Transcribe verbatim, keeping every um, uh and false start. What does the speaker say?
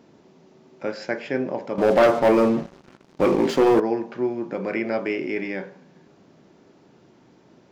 A section of the mobile column will also roll through the Marina Bay area.